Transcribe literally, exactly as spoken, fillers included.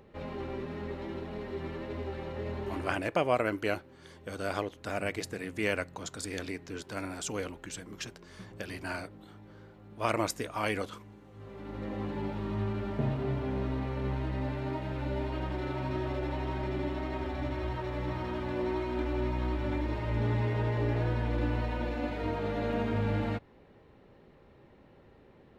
On vähän epävarmempia, joita ei haluttu tähän rekisteriin viedä, koska siihen liittyy sitten nämä suojelukysymykset. Eli nämä varmasti aidot